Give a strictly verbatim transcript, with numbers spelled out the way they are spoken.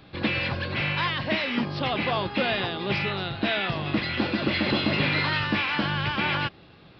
I hear you talk about that. Listen, L.